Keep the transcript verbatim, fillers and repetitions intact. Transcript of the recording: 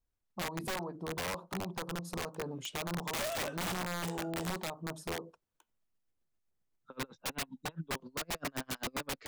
او يزود، وده وقت ممتع في نفس الوقت، يعني مش معناه انه خلاص تعليم ومتعة في نفس الوقت. خلاص انا بجد والله انا ايامك